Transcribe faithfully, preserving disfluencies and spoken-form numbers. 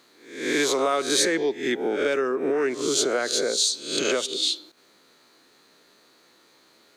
it has allowed disabled people better, more inclusive access to justice.